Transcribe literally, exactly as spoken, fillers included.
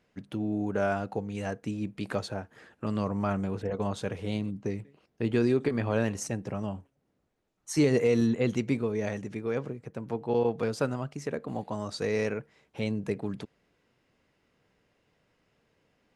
cultura, comida típica, o sea, lo normal, me gustaría conocer gente. Entonces yo digo que mejor en el centro, ¿no? Sí, el, el, el típico viaje, el típico viaje, porque es que tampoco, pues, o sea, nada más quisiera como conocer gente, cultura.